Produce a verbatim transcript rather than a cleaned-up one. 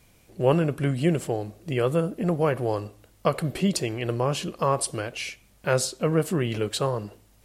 One in a blue uniform, the other in a white one, are competing in a martial arts match as a referee looks on.